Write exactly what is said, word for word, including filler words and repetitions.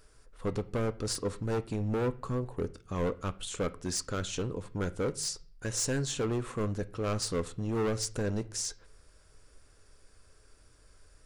For the purpose of making more concrete our abstract discussion of methods, essentially from the class of neurasthenics,